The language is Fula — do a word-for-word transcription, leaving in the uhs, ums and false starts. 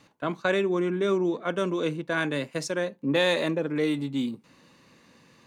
Tamxarit woni lewru adandu e hitande hesre nde e nder leydi ndi